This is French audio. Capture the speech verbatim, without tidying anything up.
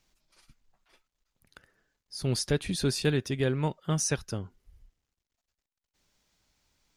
Son statut social est également incertain.